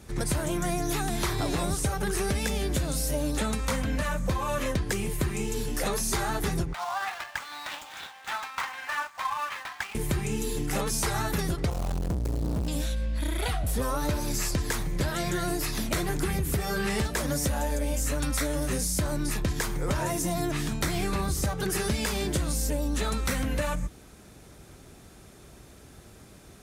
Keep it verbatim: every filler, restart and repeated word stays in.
My time ain't lying, I won't stop until the angels sing. Jump in that water, be free. Come south of the border. Be free. Come south of the border. Flawless diamonds in a green field, live Buenos Aires until the sun's rising. We won't stop until the angels sing. Jump in that